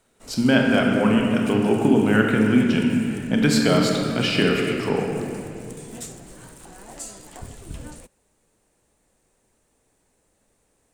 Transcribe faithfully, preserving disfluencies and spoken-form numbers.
met that morning at the local American Legion and discussed a sheriff's patrol.